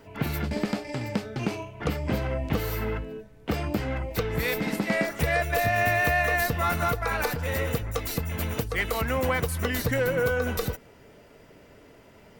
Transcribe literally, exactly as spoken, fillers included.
C'est pour nous expliquer.